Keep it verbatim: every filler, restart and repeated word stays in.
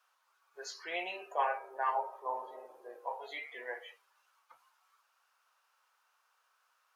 The screening car now flows in the opposite direction.